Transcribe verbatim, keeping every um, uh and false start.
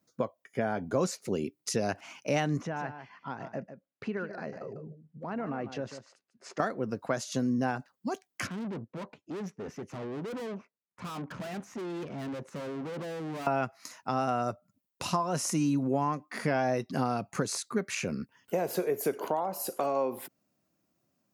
book, uh, Ghost Fleet. Uh, and uh, uh, uh, Peter, Peter I, why don't I just start with the question, uh, what kind of book is this? It's a little Tom Clancy, and it's a little uh, uh, policy wonk uh, uh, prescription. Yeah, so it's a cross of